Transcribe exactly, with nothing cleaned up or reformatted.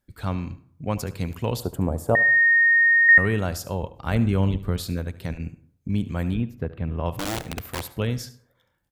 come, once I came closer to myself, I realized, oh, I'm the only person that can meet my needs, that can love me in the first place.